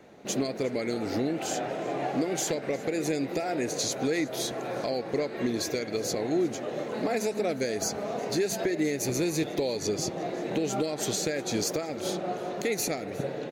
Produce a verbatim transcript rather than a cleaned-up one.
Continuar trabalhando juntos, não só para apresentar estes pleitos ao próprio Ministério da Saúde, mas através de experiências exitosas dos nossos sete estados, quem sabe